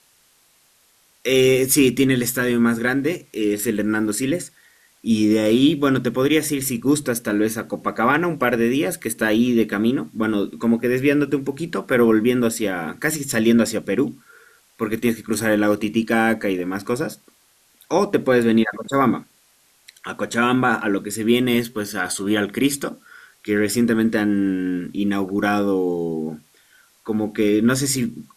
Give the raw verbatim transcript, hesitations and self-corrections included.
Eh, sí, tiene el estadio más grande, eh, es el Hernando Siles. Y de ahí, bueno, te podrías ir si gustas tal vez a Copacabana un par de días, que está ahí de camino. Bueno, como que desviándote un poquito, pero volviendo hacia, casi saliendo hacia Perú, porque tienes que cruzar el lago Titicaca y demás cosas. O te puedes venir a Cochabamba. A Cochabamba a lo que se viene es pues a subir al Cristo, que recientemente han inaugurado como que, no sé si